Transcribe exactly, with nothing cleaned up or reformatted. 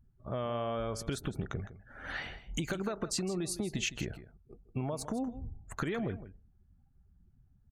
с преступниками. И когда подтянулись ниточки на Москву, в Кремль,